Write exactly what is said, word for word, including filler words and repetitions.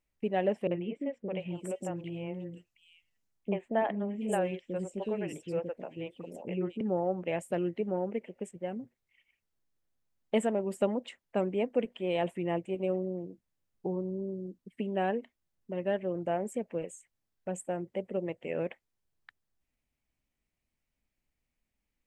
finales felices, por ejemplo, también esta, no sé si la viste, es un poco religiosa también, como El último hombre, hasta el último hombre creo que se llama. Esa me gusta mucho también porque al final tiene un, un final, valga la redundancia, pues bastante prometedor.